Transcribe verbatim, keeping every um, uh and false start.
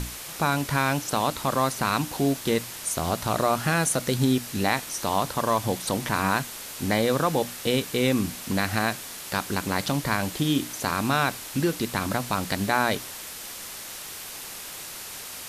ฟังทางสทรสามภูเก็ตสทรห้าสัตหีบและสทรหกสงขลาในระบบ เอ เอ็ม นะฮะกับหลากหลายช่องทางที่สามารถเลือกติดตามรับฟังกันได้